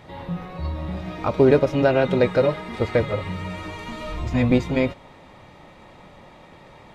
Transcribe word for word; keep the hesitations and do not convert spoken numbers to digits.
आपको वीडियो पसंद आ रहा है तो लाइक करो, सब्सक्राइब करो। इसमें बीच में